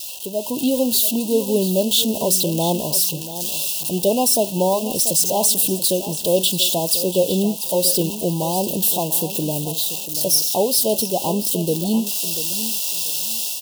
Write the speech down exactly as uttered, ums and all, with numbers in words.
Evakuierungsflüge holen Menschen aus dem Nahen Osten. Am Donnerstagmorgen ist das erste Flugzeug mit deutschen StaatsbürgerInnen aus dem Oman in Frankfurt gelandet. Das Auswärtige Amt in Berlin